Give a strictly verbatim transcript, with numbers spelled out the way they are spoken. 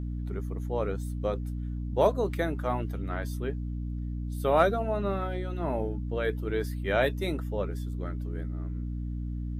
three for forest, but Bogle can counter nicely, so I don't wanna, you know, play too risky. I think forest is going to win. Um,